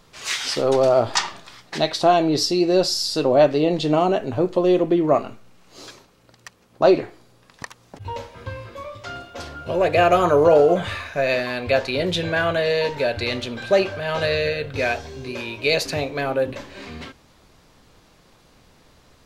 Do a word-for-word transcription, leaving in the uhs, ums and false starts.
So uh, next time you see this, it'll have the engine on it and hopefully it'll be running. Later. Well, I got on a roll and got the engine mounted, got the engine plate mounted, got the gas tank mounted.